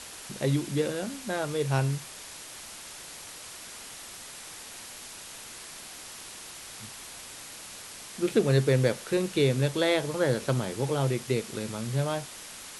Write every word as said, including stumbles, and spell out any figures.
อายุเยอะแล้วหน้าไม่ทันรู้สึกมันจะเป็นแบบเครื่องเกมแรกๆตั้งแต่สมัยพวกเราเด็กๆเลยมั้งใช่ไหม